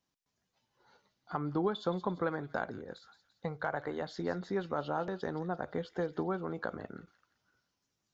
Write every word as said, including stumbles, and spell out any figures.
Ambdues són complementàries, encara que hi ha ciències basades en una d'aquestes dues únicament.